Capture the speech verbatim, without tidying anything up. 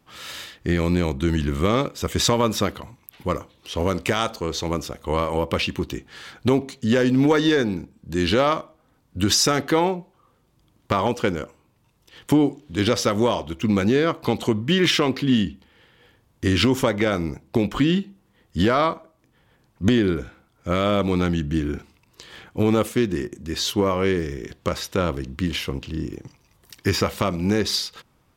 Et on est en deux mille vingt, ça fait cent vingt-cinq ans. Voilà, cent vingt-quatre, cent vingt-cinq, on va, on va pas chipoter. Donc, il y a une moyenne, déjà, de cinq ans par entraîneur. Il faut déjà savoir, de toute manière, qu'entre Bill Shankly et Joe Fagan compris, il y a Bill. Ah, mon ami Bill. On a fait des, des soirées pasta avec Bill Shankly et sa femme Ness.